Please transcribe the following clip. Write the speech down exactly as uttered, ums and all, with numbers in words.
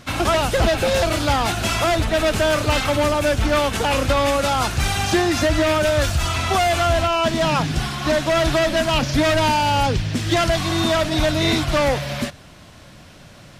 ¡Hay que meterla! ¡Hay que meterla como la metió Cardona! ¡Sí, señores! ¡Fuera del área! ¡Llegó el gol de Nacional! ¡Qué alegría, Miguelito!